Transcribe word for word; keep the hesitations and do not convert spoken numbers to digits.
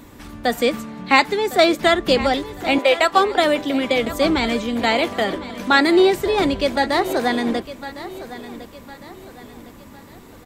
तसेच Hathway सईस्टार cable and Datacom private लिमिटेडचे managing director माननीय श्री अनिकेतदादा सदानंद